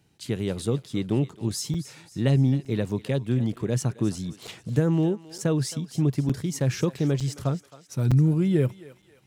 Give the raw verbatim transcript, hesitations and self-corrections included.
Thierry Herzog, qui est donc aussi l'ami et l'avocat de Nicolas Sarkozy. D'un mot, ça aussi, Timothée Boutry, ça choque les magistrats ? Ça nourrit